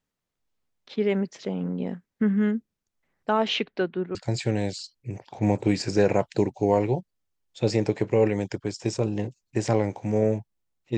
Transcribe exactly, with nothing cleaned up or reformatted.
Kiremit rengi. Ujú. Daha şık da durur. Canciones, mm, como tú dices, de rap turco o algo. O sea, siento que probablemente pues te salen, te salgan como